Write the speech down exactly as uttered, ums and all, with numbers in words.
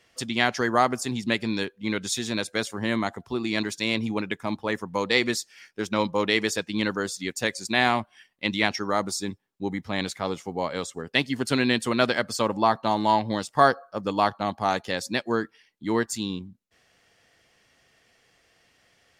to DeAndre Robinson. He's making the, you know, decision that's best for him. I completely understand. He wanted to come play for Bo Davis. There's no Bo Davis at the University of Texas now, and DeAndre Robinson will be playing his college football elsewhere. Thank you for tuning in to another episode of Locked On Longhorns, part of the Locked On Podcast Network, your team